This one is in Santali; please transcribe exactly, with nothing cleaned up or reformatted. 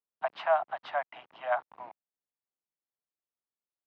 ᱟᱪᱪᱷᱟ ᱟᱪᱪᱷᱟ ᱴᱷᱤᱠ ᱜᱮᱭᱟ ᱦᱩᱸ